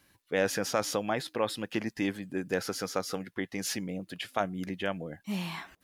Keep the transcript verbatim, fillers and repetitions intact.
É a sensação mais próxima que ele teve dessa sensação de pertencimento, de família e de amor. É.